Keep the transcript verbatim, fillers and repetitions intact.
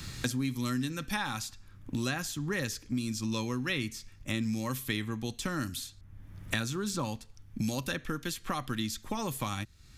As we've learned in the past, less risk means lower rates and more favorable terms. As a result, multipurpose properties qualify